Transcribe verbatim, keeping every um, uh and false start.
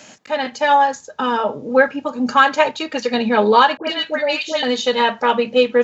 kind of tell us uh, where people can contact you? Because they're going to hear a lot of good information, and they should have probably papers